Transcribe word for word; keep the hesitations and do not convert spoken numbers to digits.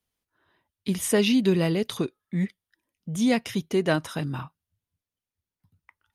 Il s'agit de la lettre U diacritée d'un tréma.